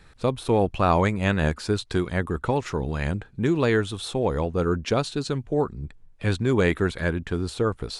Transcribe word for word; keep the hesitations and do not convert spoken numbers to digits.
Subsoil plowing annexes to agricultural land new layers of soil that are just as important as new acres added to the surface.